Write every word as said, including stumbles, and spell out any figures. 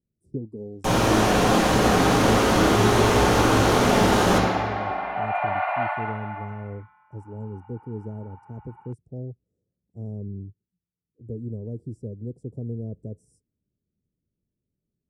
field goals. And that's going to be key for them while, as long as Booker is out on top of Chris Paul. Um, but, you know, like he said, Knicks are coming up. That's